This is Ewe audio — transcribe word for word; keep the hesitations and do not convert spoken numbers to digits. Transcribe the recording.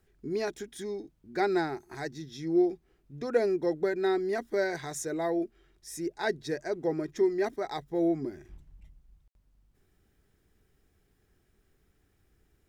míatutu Ghana hadzidziwo do ɖe ŋgɔgbe na míaƒe haselawo si adze egɔme tso míaƒe aƒewo me.